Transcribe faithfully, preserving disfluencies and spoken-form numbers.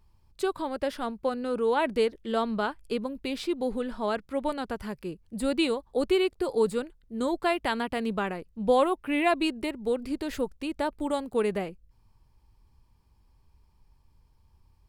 উচ্চ ক্ষমতাসম্পন্ন রোয়ারদের লম্বা এবং পেশীবহুল হওয়ার প্রবণতা থাকে, যদিও অতিরিক্ত ওজন নৌকায় টানাটানি বাড়ায়; বড় ক্রীড়াবিদদের বর্ধিত শক্তি তা পূরণ করে দেয়।